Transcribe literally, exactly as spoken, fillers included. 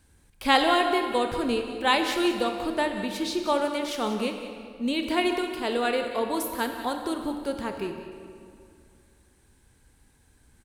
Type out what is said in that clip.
খেলোয়াড়দের গঠনে প্রায়শই দক্ষতার বিশেষীকরণের সঙ্গে নির্ধারিত খেলোয়াড়ের অবস্থান অন্তর্ভুক্ত থাকে।